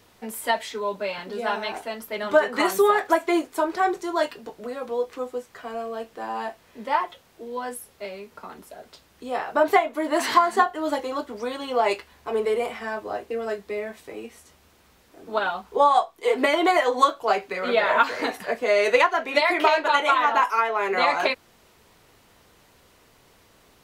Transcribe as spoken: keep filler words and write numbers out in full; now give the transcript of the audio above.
conceptual band. Does yeah. that make sense? They don't but do concepts. This one, like, they sometimes do, like, We Are Bulletproof was kind of like that. That was a concept. Yeah, but I'm saying for this concept, it was like they looked really, like, I mean, they didn't have, like, they were, like, bare-faced. Well. Well, it made, made it look like they were yeah. bare-faced. Okay, they got that B B cream on, but they didn't have that eyeliner on.